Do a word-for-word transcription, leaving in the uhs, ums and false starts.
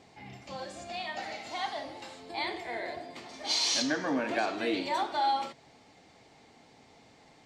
Close stance, it's heaven and earth. I remember when it got late. The elbow.